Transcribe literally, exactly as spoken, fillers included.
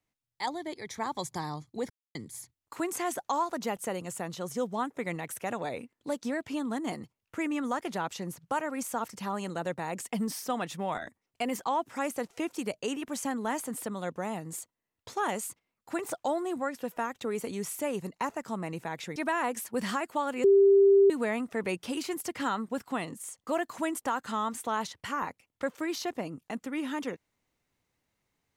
Elevate your travel style with Quince. Quince has all the jet-setting essentials you'll want for your next getaway, like European linen, premium luggage options, buttery soft Italian leather bags, and so much more. And is all priced at fifty to eighty percent less than similar brands. Plus, Quince only works with factories that use safe and ethical manufacturing. Your bags with high-quality be wearing for vacations to come with Quince. Go to quince.com slash pack for free shipping and three hundred